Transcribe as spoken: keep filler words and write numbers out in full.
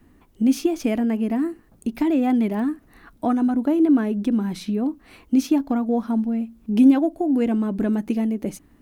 Nĩ ciaceranagĩra, ikarĩanĩra, ona maruga-inĩ maingĩ macio nĩ ciakoragwo hamwe nginya gũkũngũĩra mambura matiganĩte.